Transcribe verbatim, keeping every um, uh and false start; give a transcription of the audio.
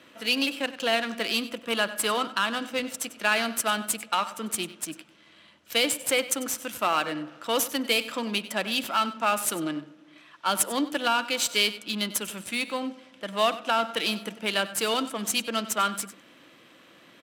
Dringliche Erklärung der Interpellation einundfünfzig dreiundzwanzig achtundsiebzig. Festsetzungsverfahren, Kostendeckung mit Tarifanpassungen. Als Unterlage steht Ihnen zur Verfügung der Wortlaut der Interpellation vom siebenundzwanzigsten